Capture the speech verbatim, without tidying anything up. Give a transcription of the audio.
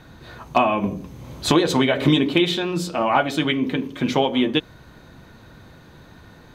Um, so yeah, so we got communications. Uh, obviously we can con control it via